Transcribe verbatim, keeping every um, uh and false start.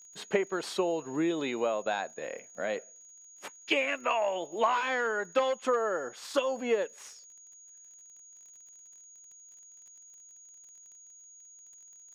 This paper sold really well that day, right? Scandal, liar, adulterer, Soviets.